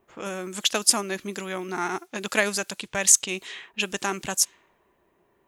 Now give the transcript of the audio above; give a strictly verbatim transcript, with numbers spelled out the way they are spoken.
wykształconych migrują na, do krajów Zatoki Perskiej, żeby tam pracować.